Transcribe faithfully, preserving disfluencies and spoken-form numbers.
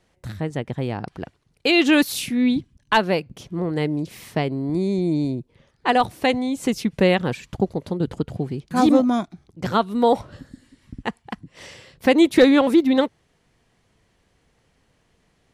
très agréable. Et je suis avec mon amie Fanny. Alors Fanny, c'est super, je suis trop contente de te retrouver. Gravement. Dis-moi... Gravement. Fanny, tu as eu envie d'une